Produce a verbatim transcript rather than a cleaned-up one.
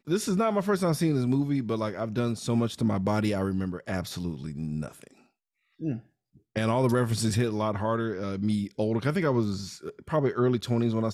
this is not my first time seeing this movie, but like I've done so much to my body, I remember absolutely nothing. Mm. And all the references hit a lot harder. Uh, me older, I think I was probably early twenties when I